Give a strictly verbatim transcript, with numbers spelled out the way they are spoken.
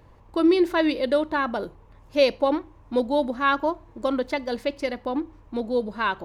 ko min fawi e dow tabal he pom mo goobu haako gondo caggal feccere pom mo goobu haako